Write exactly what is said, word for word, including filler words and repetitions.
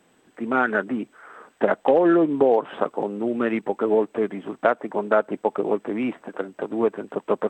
settimana di tracollo in borsa con numeri poche volte risultati, con dati poche volte viste, trentadue trentotto per